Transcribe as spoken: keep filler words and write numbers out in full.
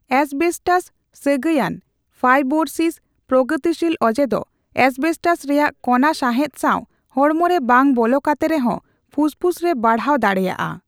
Asbestos ᱥᱟᱹᱜᱟᱹᱭᱟᱱ fibrosis ᱯᱨᱚᱜᱚᱛᱤᱥᱤᱞ ᱚᱡᱮᱫᱚ asbestos ᱨᱮᱭᱟᱜ ᱠᱚᱱᱟ ᱥᱟᱸᱦᱮᱫ ᱥᱟᱣ ᱦᱚᱲᱢᱚ ᱨᱮ ᱵᱟᱝ ᱵᱚᱞᱚ ᱠᱟᱛᱮ ᱨᱮᱦᱚᱸ ᱯᱷᱩᱥᱯᱷᱩᱥ ᱨᱮ ᱵᱟᱲᱦᱟᱣ ᱫᱟᱲᱮᱭᱟᱜᱼᱟ ᱾